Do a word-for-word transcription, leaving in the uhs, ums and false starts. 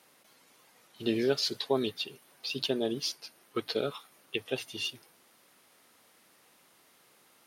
Il exerce trois métiers: psychanalyste, auteur et plasticien.